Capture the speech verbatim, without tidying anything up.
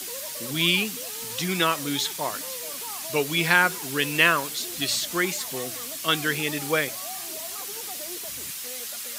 We do not lose heart, but we have renounced disgraceful, underhanded way.